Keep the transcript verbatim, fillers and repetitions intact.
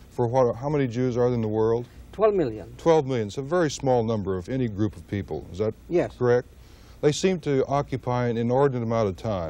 For what, how many Jews are there in the world? twelve million. twelve million. It's a very small number of any group of people. Is that yes. correct? They seem to occupy an inordinate amount of time.